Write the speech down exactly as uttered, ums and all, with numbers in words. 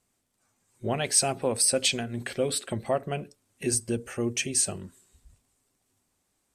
One example of such an enclosed compartment is the proteasome.